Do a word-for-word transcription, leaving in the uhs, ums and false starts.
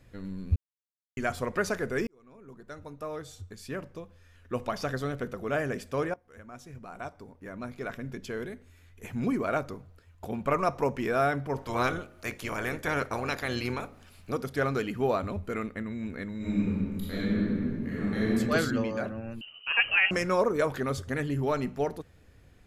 Y la sorpresa que te digo, ¿no? Lo que te han contado es, es cierto. Los paisajes son espectaculares, la historia, además es barato. Y además que la gente es chévere, es muy barato. Comprar una propiedad en Portugal equivalente a una acá en Lima, no te estoy hablando de Lisboa, ¿no? Pero en, en un, en un, en, en un pueblo similar, en un... menor, digamos que no, que no es Lisboa ni Porto,